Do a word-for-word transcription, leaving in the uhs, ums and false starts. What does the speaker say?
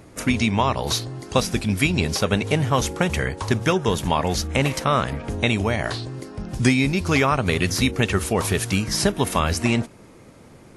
three D models, plus the convenience of an in-house printer to build those models anytime, anywhere. The uniquely automated Z Printer four fifty simplifies the